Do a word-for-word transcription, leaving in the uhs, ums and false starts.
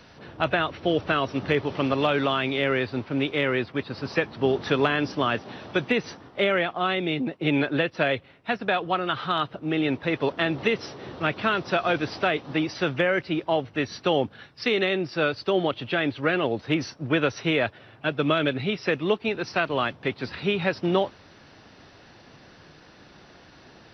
About four thousand people from the low-lying areas and from the areas which are susceptible to landslides. But this area I'm in, in Leyte, has about one and a half million people. And this, and I can't uh, overstate the severity of this storm. C N N's uh, storm watcher, James Reynolds, he's with us here at the moment. And he said, looking at the satellite pictures, he has not